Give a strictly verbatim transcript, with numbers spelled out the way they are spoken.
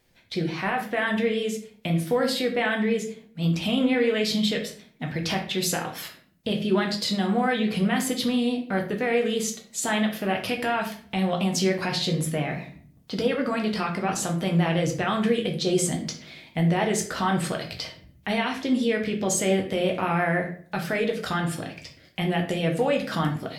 To have boundaries, enforce your boundaries, maintain your relationships, and protect yourself. If you wanted to know more, you can message me, or at the very least, sign up for that kickoff, and we'll answer your questions there. Today we're going to talk about something that is boundary adjacent, and that is conflict. I often hear people say that they are afraid of conflict, and that they avoid conflict.